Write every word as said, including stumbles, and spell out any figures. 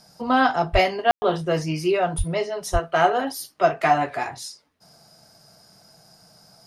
Acostuma a prendre les decisions més encertades per cada cas.